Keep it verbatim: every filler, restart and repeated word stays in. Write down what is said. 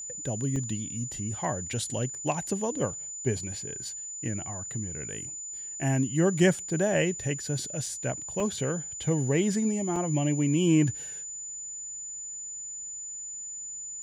W D E T hard, just like lots of other businesses in our community. And your gift today takes us a step closer to raising the amount of money we need